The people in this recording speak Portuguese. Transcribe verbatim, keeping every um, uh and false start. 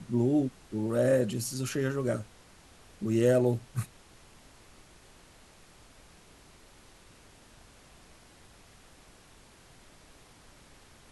Blue, o Red, esses eu cheguei a jogar. O Yellow.